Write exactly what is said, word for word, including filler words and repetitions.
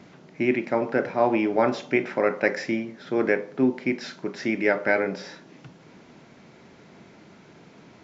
He recounted how he once paid for a taxi so that two kids could see their parents.